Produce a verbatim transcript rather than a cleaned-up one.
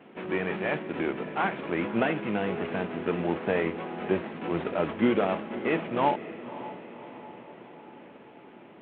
then it has to do it. But actually, ninety-nine percent of them will say this was a good app. If not,